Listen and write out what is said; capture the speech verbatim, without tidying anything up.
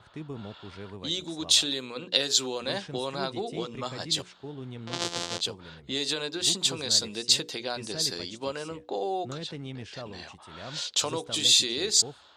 이구구칠님은 에즈원의 원하고 원망하죠. 그렇죠. 예전에도 신청했었는데 채택이 안 됐어요. 이번에는 꼭 됐네요. 전옥주 씨